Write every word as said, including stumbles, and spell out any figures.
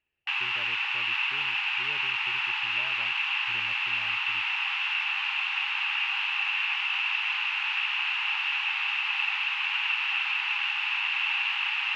sind dabei Koalitionen quer den politischen Lagern in der nationalen Politik.